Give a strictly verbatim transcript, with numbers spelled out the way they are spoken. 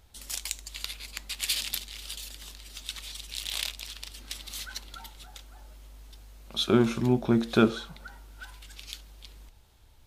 So it should look like this.